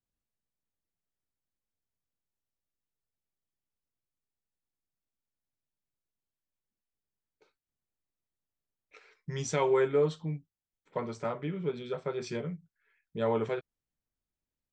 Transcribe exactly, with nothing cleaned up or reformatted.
Mis abuelos, cum- cuando estaban vivos, pues ellos ya fallecieron. Mi abuelo falleció